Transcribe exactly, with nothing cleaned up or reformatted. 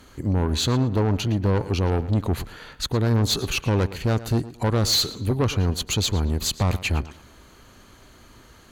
Morrison dołączyli do żałobników, składając w szkole kwiaty oraz wygłaszając przesłanie wsparcia.